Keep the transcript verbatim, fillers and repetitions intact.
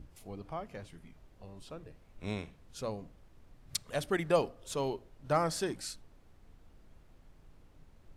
for the podcast review on Sunday. Mm. So that's pretty dope. So Don Six,